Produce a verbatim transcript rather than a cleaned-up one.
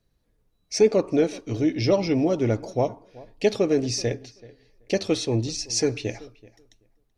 cinquante-neuf rue Georges Moy de la Croix, quatre-vingt-dix-sept, quatre cent dix Saint-Pierre